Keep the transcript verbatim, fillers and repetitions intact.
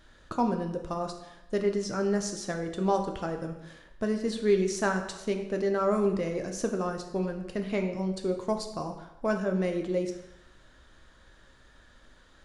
common in the past that it is unnecessary to multiply them, but it is really sad to think that in our own day a civilized woman can hang onto a crossbar while her maid lays